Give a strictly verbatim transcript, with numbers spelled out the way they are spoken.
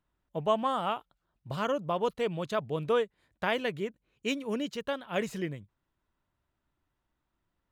ᱳᱵᱟᱢᱟᱼᱟᱜ ᱵᱷᱟᱨᱚᱛ ᱵᱟᱵᱚᱫᱛᱮ ᱢᱚᱪᱟ ᱵᱚᱱᱫᱚᱭ ᱛᱟᱭ ᱞᱟᱹᱜᱤᱫ ᱤᱧ ᱩᱱᱤ ᱪᱮᱛᱟᱱ ᱟᱹᱲᱤᱥ ᱞᱤᱱᱟᱹᱧ ᱾